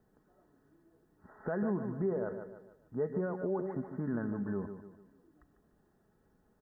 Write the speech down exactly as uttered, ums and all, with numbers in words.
Салют, Сбер, я тебя очень сильно люблю.